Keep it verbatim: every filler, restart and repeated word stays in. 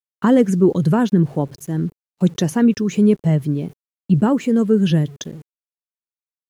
Alex był odważnym chłopcem, choć czasami czuł się niepewnie i bał się nowych rzeczy.